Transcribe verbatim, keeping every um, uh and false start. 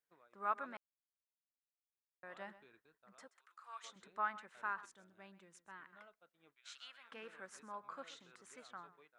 The robber made her and took the precaution to bind her fast on the reindeer's back. She even gave her a small cushion to sit on.